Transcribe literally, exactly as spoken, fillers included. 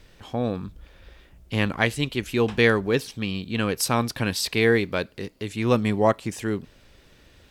home. And I think if you'll bear with me, you know, it sounds kind of scary, but if you let me walk you through